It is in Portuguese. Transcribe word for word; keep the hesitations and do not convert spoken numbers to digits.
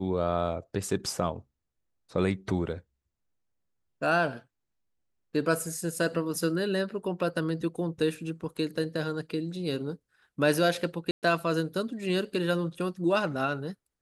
sua percepção, sua leitura? Cara, e pra ser sincero pra você, eu nem lembro completamente o contexto de por que ele tá enterrando aquele dinheiro, né? Mas eu acho que é porque ele tava fazendo tanto dinheiro que ele já não tinha onde guardar, né?